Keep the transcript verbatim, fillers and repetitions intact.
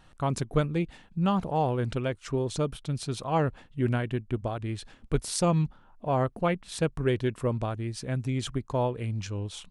Consequently, not all intellectual substances are united to bodies, but some are quite separated from bodies, and these we call angels.